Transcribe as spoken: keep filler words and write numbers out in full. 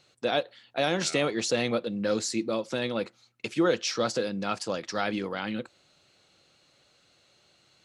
That I understand what you're saying about the no seatbelt thing. Like if you were to trust it enough to like drive you around, you're like,